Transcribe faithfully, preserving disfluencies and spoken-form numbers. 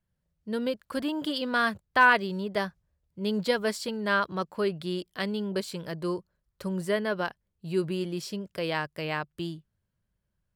ꯅꯨꯃꯤꯠ ꯈꯨꯗꯤꯡꯒꯤ ꯏꯃꯥ ꯇꯥꯔꯤꯅꯤꯗ ꯅꯤꯡꯖꯕꯁꯤꯡꯅ ꯃꯈꯣꯏꯒꯤ ꯑꯅꯤꯡꯕꯁꯤꯡ ꯑꯗꯨ ꯊꯨꯡꯖꯅꯕ ꯌꯨꯕꯤ ꯂꯤꯁꯤꯡ ꯀꯌꯥ ꯀꯌꯥ ꯄꯤ꯫